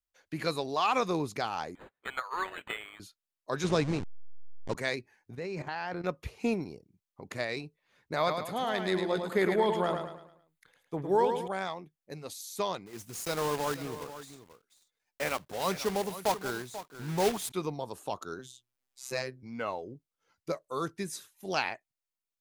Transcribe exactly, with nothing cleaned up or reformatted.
because a lot of those guys in the early days are just like me. Okay, they had an opinion. Okay, now at the time they were like, okay, the world's round. The world's round, and the sun is the center of our universe. And a bunch of motherfuckers, most of the motherfuckers, said no. The Earth is flat.